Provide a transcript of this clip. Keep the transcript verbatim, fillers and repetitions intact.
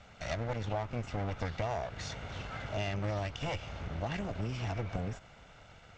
everybody's walking through with their dogs. And we're like, hey, why don't we have a booth